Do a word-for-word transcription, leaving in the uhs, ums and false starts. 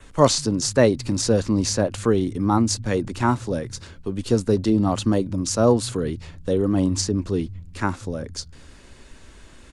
Protestant state can certainly set free, emancipate the Catholics, but because they do not make themselves free, they remain simply Catholics.